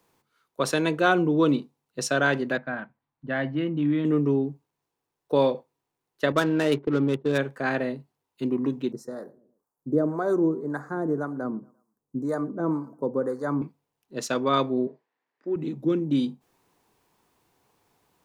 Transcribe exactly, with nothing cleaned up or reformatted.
ko Senegal ndu woni e saraje Dakar jajendi wendu ndu ko cabannai kilometer kare e ndu luggidi seeda. Ndiyam mayru ina haadi lamɗam ndiyam ɗam ko boɗe jam e sababu puɗi gondi